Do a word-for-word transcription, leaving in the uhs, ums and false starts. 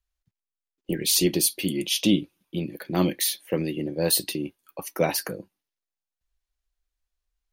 He received his PhD in economics from the University of Glasgow.